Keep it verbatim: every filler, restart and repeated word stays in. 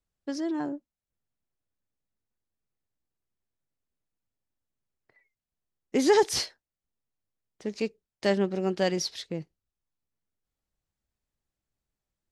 Fazer nada. Exato. Tu o que é que estás-me a perguntar isso porquê?